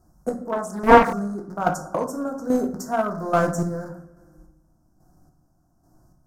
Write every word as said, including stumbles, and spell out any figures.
It was lovely, but ultimately terrible idea.